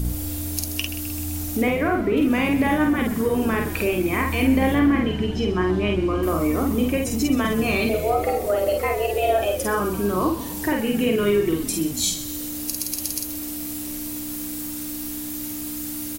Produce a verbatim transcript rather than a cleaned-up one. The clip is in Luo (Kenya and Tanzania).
Nairobi, ma en dala maduong' mar Kenya, en dala ma nigi ji mang'eny moloyo nikech ji mang'eny wuok e gwenge ka gibiro e taondno ka gigeno yudo tich.